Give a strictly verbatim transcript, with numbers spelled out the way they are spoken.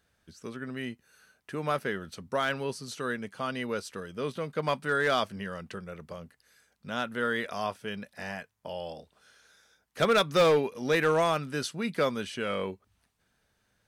Those are going to be two of my favorites. A Brian Wilson story and a Kanye West story. Those don't come up very often here on Turned Out a Punk. Not very often at all. Coming up, though, later on this week on the show,